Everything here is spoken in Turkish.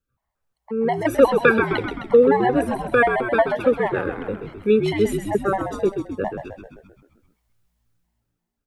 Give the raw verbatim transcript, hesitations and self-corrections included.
Nefes alırken, doğru nefes alırken belki çok önemli. Vinç dizisi falan çekildi.